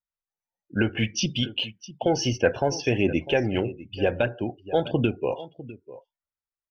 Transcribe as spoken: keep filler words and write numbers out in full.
Le plus typique consiste à transférer des camions via bateau entre deux ports.